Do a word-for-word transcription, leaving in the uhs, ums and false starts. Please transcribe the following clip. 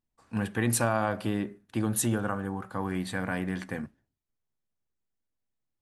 Un'esperienza che ti consiglio tramite Workaway se avrai del tempo.